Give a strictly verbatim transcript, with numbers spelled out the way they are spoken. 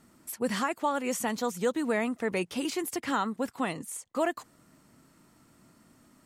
With high-quality essentials you'll be wearing for vacations to come with Quince. Go to